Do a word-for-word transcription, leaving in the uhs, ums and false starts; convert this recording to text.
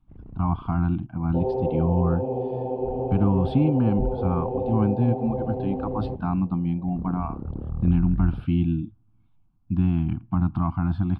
trabajar al, al exterior. Pero sí, me, o sea, últimamente como que me estoy capacitando también como para tener un perfil de, para trabajar hacia el